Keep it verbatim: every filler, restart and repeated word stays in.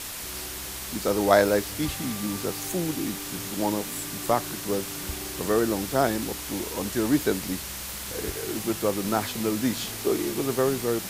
It's as a wildlife species used as food. It's one of, in fact, it was for a very long time, up to until recently, uh, it was a national dish. So it was a very, very